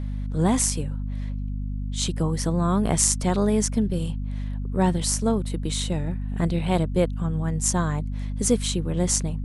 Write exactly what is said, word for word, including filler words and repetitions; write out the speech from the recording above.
Bless you. She goes along as steadily as can be, rather slow to be sure, and her head a bit on one side, as if she were listening.